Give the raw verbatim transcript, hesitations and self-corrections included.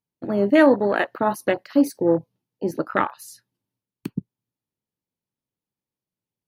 available at Prospect High School is lacrosse.